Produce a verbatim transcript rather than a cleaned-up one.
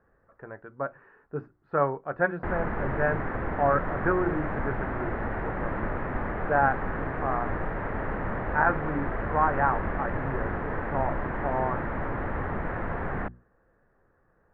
connected. But this, so attention span and then our ability to disagree. That uh, as we try out ideas, thoughts on